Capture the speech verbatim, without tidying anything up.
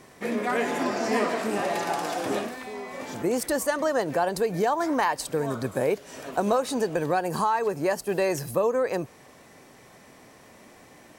These two assemblymen got into a yelling match during the debate. Emotions had been running high with yesterday's voter imp